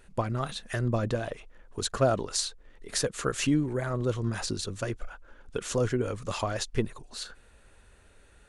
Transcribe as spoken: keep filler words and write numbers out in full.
by night and by day, was cloudless, except for a few round little masses of vapour that floated over the highest pinnacles.